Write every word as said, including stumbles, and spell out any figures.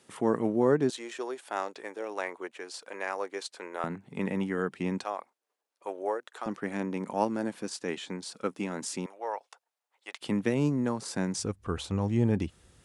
For a word is usually found in their languages analogous to none in any European tongue, a word comprehending all manifestations of the unseen world, yet conveying no sense of personal unity.